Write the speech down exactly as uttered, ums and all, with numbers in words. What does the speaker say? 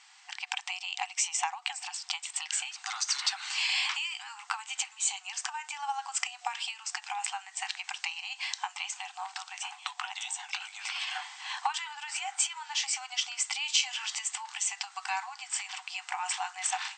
архипротерей Алексей Сорокин. Здравствуйте, отец Алексей. Здравствуйте. И руководитель миссионерского отдела Вологодской епархии Русской Православной Церкви протоиерей Андрей Смирнов. Добрый день. Добрый день, дорогие друзья. Уважаемые друзья, тема нашей сегодняшней встречи — Рождество Пресвятой Богородицы и другие православные события.